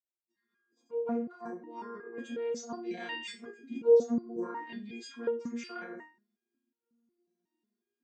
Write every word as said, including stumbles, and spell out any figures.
White Park water originates on the edge of the Eagleton Moor in East Renfrewshire.